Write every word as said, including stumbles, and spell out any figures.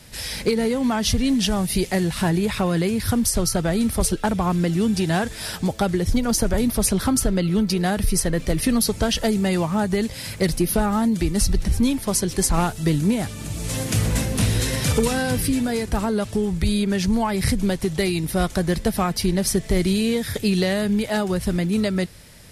إلى يوم عشرين جانفي الحالي حوالي خمسة وسبعين فاصلة أربعة مليون دينار مقابل اثنين وسبعين فاصلة خمسة مليون دينار في سنة ألفين وستة عشر، أي ما يعادل ارتفاعا بنسبة اثنين فاصلة تسعة بالمئة. وفيما يتعلق بمجموع خدمة الدين فقد ارتفعت في نفس التاريخ إلى مئة وثمانين مليون